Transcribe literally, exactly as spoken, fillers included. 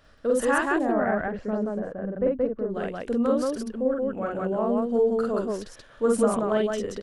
It was half an hour after sunset, and a big paper light, the most important one along the whole coast, was not lighted.